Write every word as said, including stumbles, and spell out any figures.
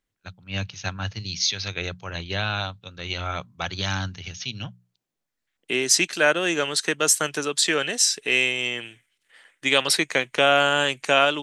la comida quizá más deliciosa que haya por allá, donde haya variantes y así, ¿no? Eh, sí, claro, digamos que hay bastantes opciones. em, digamos que ca- cada, en cada lugar